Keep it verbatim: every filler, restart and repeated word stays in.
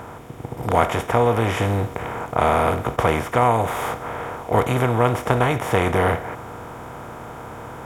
watches television, uh, plays golf, or even runs to Night Seder